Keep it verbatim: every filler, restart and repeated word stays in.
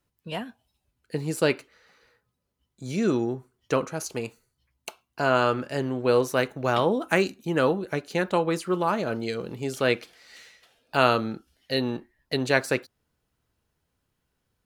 Yeah. And he's like, you don't trust me. Um, and Will's like, well, I, you know, I can't always rely on you. And he's like, um, and, and Jack's like,